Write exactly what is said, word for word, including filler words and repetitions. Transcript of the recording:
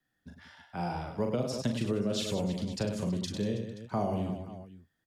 Uh, Robert, thank you very much for making time for me today. How are you?